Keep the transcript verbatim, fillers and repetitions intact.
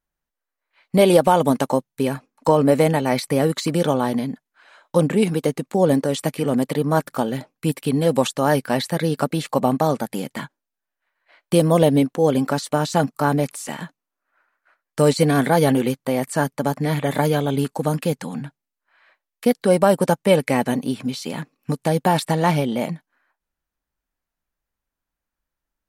Neljä valvontakoppia, kolme venäläistä ja yksi virolainen, on ryhmitetty puolentoista kilometrin matkalle pitkin neuvostoaikaista Riika-Pihkovan valtatietä. Tien molemmin puolin kasvaa sankkaa metsää. Toisinaan rajanylittäjät saattavat nähdä rajalla liikkuvan ketun. Kettu ei vaikuta pelkäävän ihmisiä, mutta ei päästä lähelleen.